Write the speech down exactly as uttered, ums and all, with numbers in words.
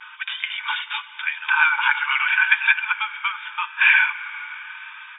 うちにいますとというのは。あ、そうです。